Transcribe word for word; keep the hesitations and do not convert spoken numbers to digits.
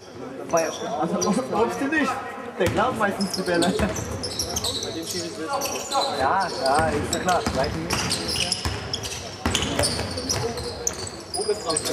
Glaubst du nicht? Der glaubt meistens die Bälle. Ja, ja, ist ja klar.